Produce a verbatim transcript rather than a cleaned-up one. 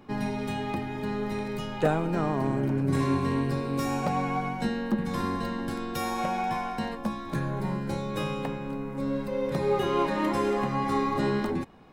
down on me.